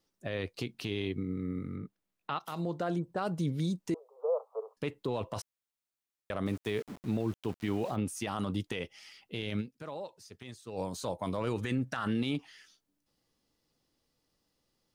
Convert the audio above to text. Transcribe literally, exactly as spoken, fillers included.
eh, che, che mh, ha, ha modalità di vite diverse rispetto al passato, chiaramente molto più anziano di te. E, però se penso, non so, quando avevo vent'anni,